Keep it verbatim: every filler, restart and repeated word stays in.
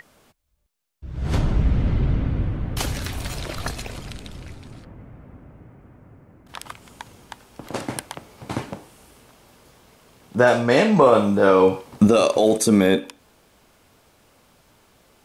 That man bun, though. The ultimate